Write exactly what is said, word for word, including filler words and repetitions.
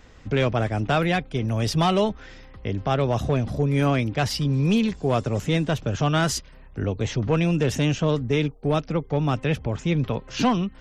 Empleo para Cantabria, que no es malo. El paro bajó en junio en casi mil cuatrocientas personas, lo que supone un descenso del cuatro coma tres por ciento. Son